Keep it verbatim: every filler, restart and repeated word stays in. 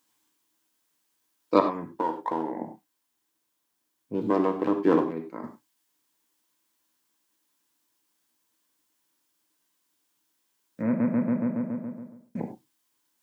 Tampoco el valor propio lo mitad. Mm, mm, mm, mm, mm, mm, mm, mm.